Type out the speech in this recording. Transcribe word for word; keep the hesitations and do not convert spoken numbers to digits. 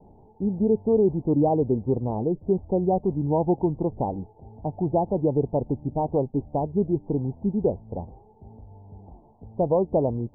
Il direttore editoriale del giornale si è scagliato di nuovo contro Salis, accusata di aver partecipato al pestaggio di estremisti di destra. Stavolta l'amica